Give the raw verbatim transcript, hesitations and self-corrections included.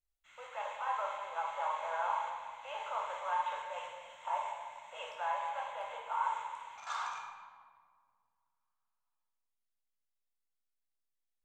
We've got a five oh three on Del Arrow. Vehicles at Latcher Base type. Be advised, suspect is on.